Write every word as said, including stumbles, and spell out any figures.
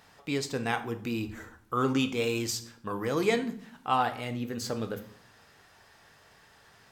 and that would be early days Marillion, uh, and even some of the